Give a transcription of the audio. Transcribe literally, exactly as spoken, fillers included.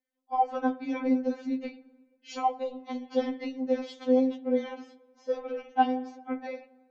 often appeared in the city, shouting and chanting their strange prayers several times a day.